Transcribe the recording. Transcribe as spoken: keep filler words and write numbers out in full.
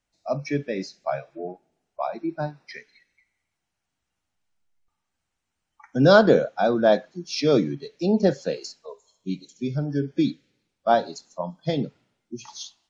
object-based firewall wide-band trading. Another, I would like to show you the interface of VIC three hundred B by its front panel, which is